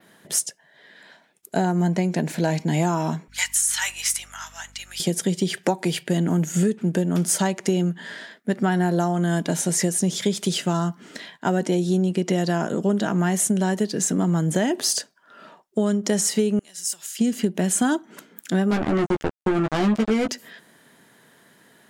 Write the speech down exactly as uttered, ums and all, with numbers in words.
Äh, man denkt dann vielleicht, naja, jetzt zeige ich es dem aber, indem ich jetzt richtig bockig bin und wütend bin und zeige dem mit meiner Laune, dass das jetzt nicht richtig war. Aber derjenige, der da runter am meisten leidet, ist immer man selbst. Und deswegen ist es auch viel, viel besser, wenn man in eine Situation reingerät,